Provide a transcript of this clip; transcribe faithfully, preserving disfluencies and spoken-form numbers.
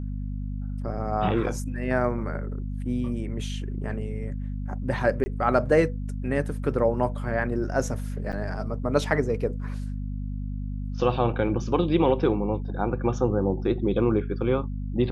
ايوه. فحاسس ان هي م- في مش يعني بح... ب... على بداية ان هي تفقد رونقها يعني للأسف، يعني ما اتمناش حاجة زي كده. صراحة كان، بس برضه دي مناطق ومناطق. عندك مثلا زي منطقة ميلانو اللي في إيطاليا دي